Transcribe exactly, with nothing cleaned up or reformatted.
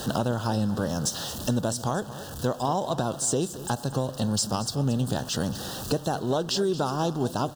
and other high-end brands. And the best part? They're all about safe, ethical, and responsible manufacturing. Get that luxury vibe without